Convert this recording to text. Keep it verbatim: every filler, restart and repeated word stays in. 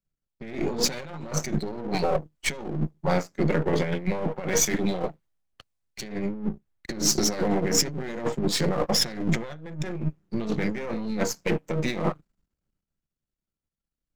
Sí, o sea, era más que todo como show, más que otra cosa, y no parece como que, que es- o sea, como que siempre hubiera funcionado. O sea, realmente nos vendieron una expectativa.